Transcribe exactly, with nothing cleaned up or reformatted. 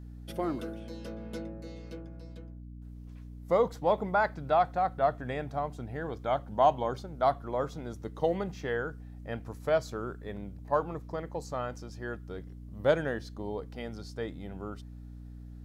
farmers. Folks, welcome back to Doc Talk. Doctor Dan Thompson here with Doctor Bob Larson. Doctor Larson is the Coleman Chair and Professor in the Department of Clinical Sciences here at the Veterinary School at Kansas State University.